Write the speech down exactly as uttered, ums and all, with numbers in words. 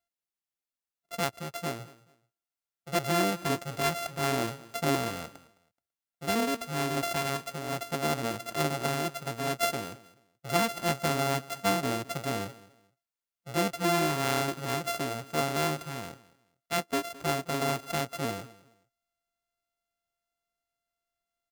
Chapter two. The Valley from Quebec Valley to Mali. Then the party set out towards the wilderness and the valley to the Red Sea, just as the Lord told them to do. They journeyed along the Red Sea for a long time. At this point the Lord said to me,